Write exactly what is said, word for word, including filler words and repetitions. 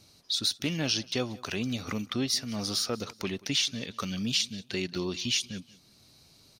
Суспільне життя в Україні ґрунтується на засадах політичної, економічної та ідеологічної